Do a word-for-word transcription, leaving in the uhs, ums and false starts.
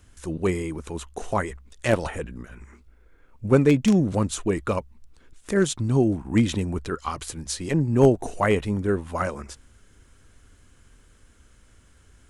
the way with those quiet, addle-headed men. When they do once wake up, there's no reasoning with their obstinacy and no quieting their violence.